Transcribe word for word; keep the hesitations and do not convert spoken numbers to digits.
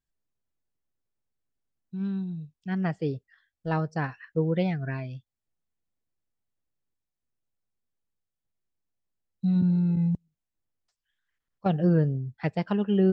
อืมนั่นน่ะสิเราจะรู้ได้อย่างไรอืมก่อนอื่นหายใจเข้าลึ